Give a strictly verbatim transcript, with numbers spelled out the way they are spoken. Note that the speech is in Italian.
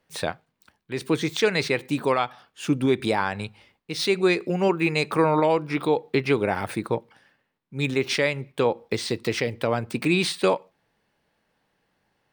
L'esposizione si articola su due piani e segue un ordine cronologico e geografico: millecento e settecento avanti Cristo,